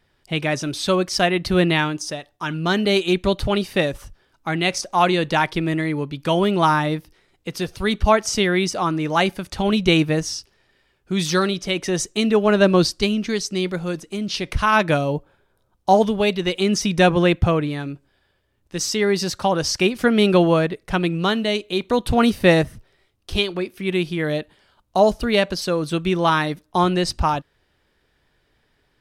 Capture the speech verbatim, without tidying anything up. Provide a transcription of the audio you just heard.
Hey guys, I'm so excited to announce that on Monday, April twenty-fifth, our next audio documentary will be going live. It's a three-part series on the life of Tony Davis, whose journey takes us into one of the most dangerous neighborhoods in Chicago, all the way to the N C double A podium. The series is called Escape from Inglewood, coming Monday, April twenty-fifth. Can't wait for you to hear it. All three episodes will be live on this pod.